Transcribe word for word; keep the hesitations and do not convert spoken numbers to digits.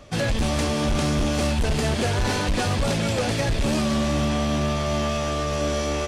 Ternyata kau menduakanku.